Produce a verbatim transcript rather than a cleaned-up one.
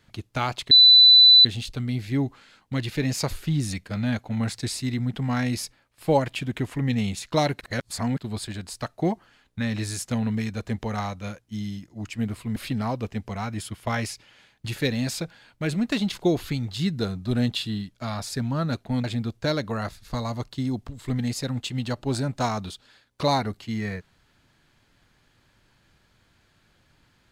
que tática. A gente também viu uma diferença física, né? Com o Manchester City muito mais forte do que o Fluminense. Claro que essa muito você já destacou, né? Eles estão no meio da temporada e o time do Fluminense final da temporada, isso faz diferença, mas muita gente ficou ofendida durante a semana quando a gente do Telegraph falava que o Fluminense era um time de aposentados. Claro que é